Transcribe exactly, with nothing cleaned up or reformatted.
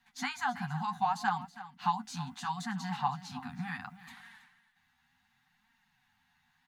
实际上可能会花上好几周甚至好几个月啊。